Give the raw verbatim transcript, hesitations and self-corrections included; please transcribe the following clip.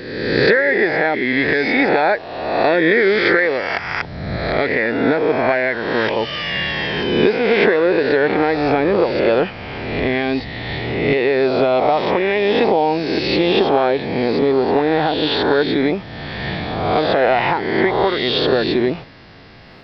Derek is happy because he's got a new trailer. Okay, enough with the Viagra commercial. This is a trailer that Derek and I designed and built together, and it is uh, about twenty-nine inches long, sixteen inches wide, and it's made with one and a half inch square tubing. I'm sorry, a half, three quarter inch square tubing.